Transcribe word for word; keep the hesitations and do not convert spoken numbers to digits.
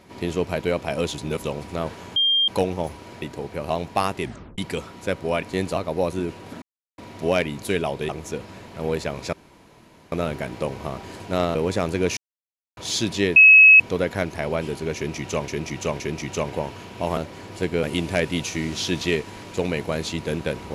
听说排队要排二十分钟。那公吼里投票，好像八点一个在博爱里，今天早上搞不好是博爱里最老的长者。那我也想相相当的感动哈。那我想这个世界都在看台湾的这个选举状、选举状、选举状况，包含这个印太地区、世界、中美关系等等。